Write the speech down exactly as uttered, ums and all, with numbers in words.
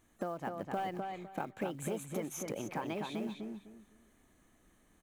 thought of the poem from pre-existence to incarnation,